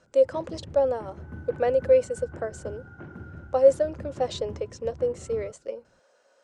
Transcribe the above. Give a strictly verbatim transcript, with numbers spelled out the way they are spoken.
The accomplished Branagh, with many graces of person, by his own confession takes nothing seriously.